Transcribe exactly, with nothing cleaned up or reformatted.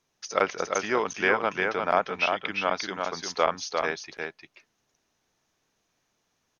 als Erzieher und Lehrer im Internat- und Skigymnasium von Stams tätig.